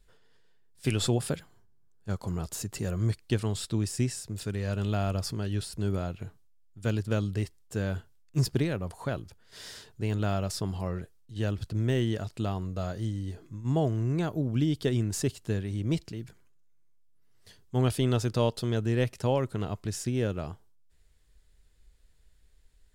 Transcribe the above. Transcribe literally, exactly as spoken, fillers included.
filosofer. Jag kommer att citera mycket från stoicism, för det är en lära som jag just nu är väldigt, väldigt eh, inspirerad av själv. Det är en lära som har hjälpt mig att landa i många olika insikter i mitt liv. Många fina citat som jag direkt har kunnat applicera